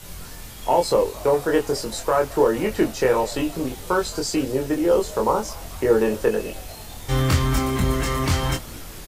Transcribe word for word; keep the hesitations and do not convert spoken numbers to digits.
Also, don't forget to subscribe to our YouTube channel so you can be first to see new videos from us here at Infinity.